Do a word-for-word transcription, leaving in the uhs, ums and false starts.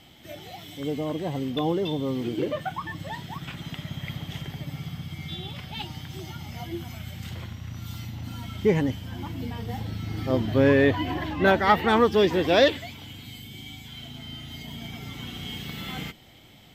उता अर्कै खालको गाउँले बनाउनु रहेछ के खाने अबे उनीहरूको आफ्नो आफ्नो चोइस रहेछ है